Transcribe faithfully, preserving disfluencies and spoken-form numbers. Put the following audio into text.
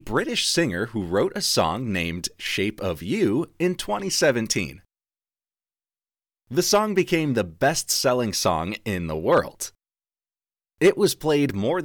British singer who wrote a song named Shape of You in twenty seventeen. The song became the best-selling song in the world. It was played more